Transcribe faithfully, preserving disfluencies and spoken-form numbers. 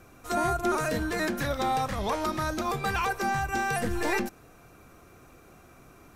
اللي تغار والله ملوم العذارى اللي